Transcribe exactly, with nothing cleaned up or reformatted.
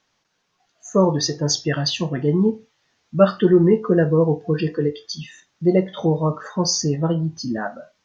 Fort de cette inspiration regagnée, Bartholomé collabore au projet collectif d'électro-rock français Variety Lab.